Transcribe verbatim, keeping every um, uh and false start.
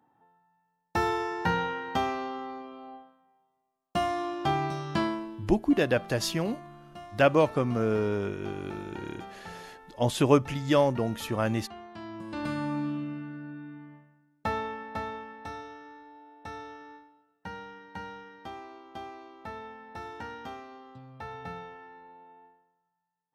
Beaucoup d'adaptations, d'abord comme euh, en se repliant donc sur un espace.